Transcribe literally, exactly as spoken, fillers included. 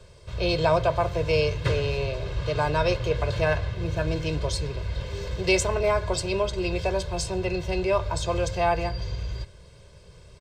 en la otra parte de, de, de la nave que parecía inicialmente imposible. De esta manera conseguimos limitar la expansión del incendio a solo esta área